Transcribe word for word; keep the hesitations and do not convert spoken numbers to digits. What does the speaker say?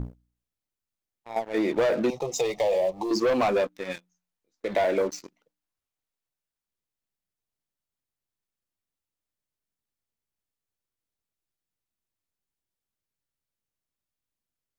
हाँ भाई, वह बिल्कुल सही कहा यार, गूज़बम्प आ जाते हैं उसके डायलॉग्स।